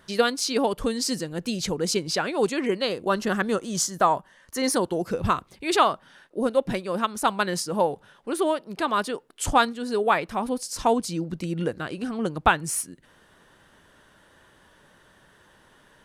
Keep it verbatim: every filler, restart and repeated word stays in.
极端气候吞噬整个地球的现象，因为我觉得人类完全还没有意识到这件事有多可怕。因为像我很多朋友他们上班的时候，我就说你干嘛就穿就是外套，他说超级无敌冷啊，银行冷个半死。